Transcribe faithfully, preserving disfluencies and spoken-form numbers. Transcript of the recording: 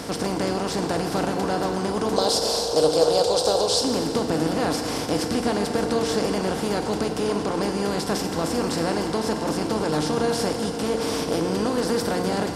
Los treinta euros en tarifa regulada, un euro más de lo que habría costado sin el tope del gas. Explican expertos en energía COPE que en promedio esta situación se da en el doce por ciento de las horas y que eh, no es de extrañar